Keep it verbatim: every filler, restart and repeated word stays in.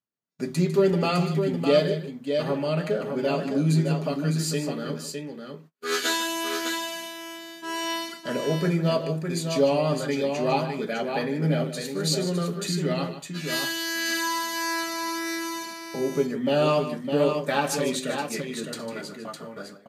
The deeper in the mouth you can get it, the harmonica, without losing the pucker, the single note. And opening up this jaw and letting it drop without bending the note. Just for a single note, two drop. Open your mouth, your throat. That's how you start to get good tone as a pucker player.